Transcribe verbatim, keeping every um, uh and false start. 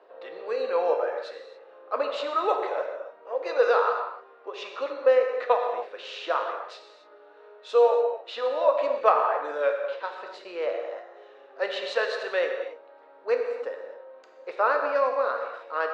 Didn't we know about it? I mean, she was a looker, I'll give her that, but she couldn't make coffee for shite. So she was walking by with her cafetiere, and she says to me, Winston, if I were your wife, I'd